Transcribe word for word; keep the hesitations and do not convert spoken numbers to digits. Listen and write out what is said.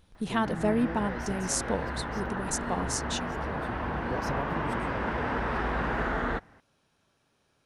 He had a very bad day's sport with the West Barsetshire.